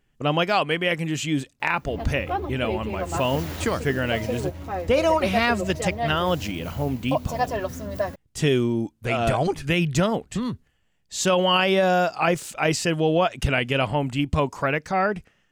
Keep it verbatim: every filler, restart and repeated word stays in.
But I'm like, oh, maybe I can just use Apple Pay, you know, on my phone. Sure. Figuring I can just... They don't have the technology at Home Depot to... They uh, don't? They don't. Hmm. So I, uh, I, I said, well, what? Can I get a Home Depot credit card?